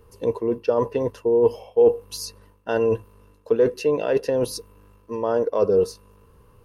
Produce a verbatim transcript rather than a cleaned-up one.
include jumping through hoops and collecting items, among others.